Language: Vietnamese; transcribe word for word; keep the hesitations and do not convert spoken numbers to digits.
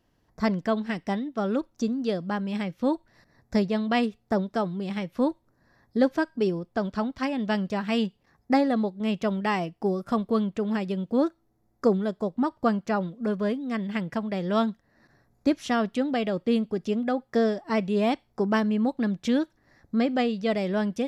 thành công hạ cánh vào lúc chín giờ ba mươi hai phút, thời gian bay tổng cộng mười hai phút. Lúc phát biểu, Tổng thống Thái Anh Văn cho hay, đây là một ngày trọng đại của Không quân Trung Hoa Dân Quốc, cũng là cột mốc quan trọng đối với ngành hàng không Đài Loan. Tiếp sau chuyến bay đầu tiên của chiến đấu cơ I D F của ba mươi mốt năm trước, máy bay do Đài Loan chế